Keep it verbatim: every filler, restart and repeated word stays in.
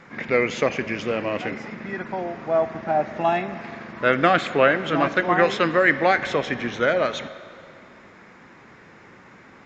Those sausages there, Martin. Beautiful, well prepared flame. They're nice flames, nice and I think flame. We've got some very black sausages there. That's